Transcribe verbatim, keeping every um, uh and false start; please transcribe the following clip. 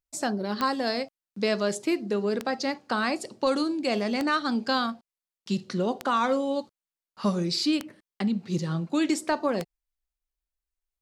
संग्रहालय वेवस्थीत दवरपाचें कांयच पडून गेलेलें ना हांकां. कितलो काळोख, हळशीक आनी भिरांकूळ दिसता पळय.